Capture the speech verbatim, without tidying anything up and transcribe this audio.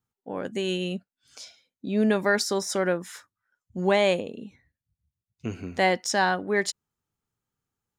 or the universal sort of way mm-hmm. that uh, we're